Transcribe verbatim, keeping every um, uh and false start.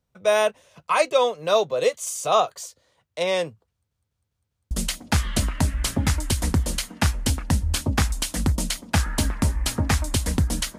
bad? I don't know, but it sucks. And